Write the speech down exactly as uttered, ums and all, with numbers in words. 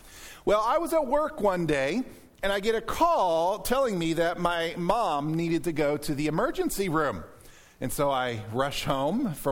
Well, I was at work one day, and I get a call telling me that my mom needed to go to the emergency room. And so I rush home from